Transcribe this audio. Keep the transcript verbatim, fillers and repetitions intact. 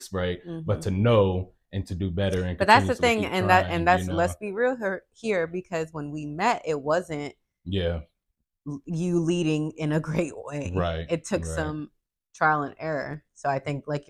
right? Mm-hmm. But to know and to do better. And but that's the thing, and trying, that and that's you know? Let's be real here, here because when we met, it wasn't yeah you leading in a great way. Right. It took right. some trial and error. So I think, like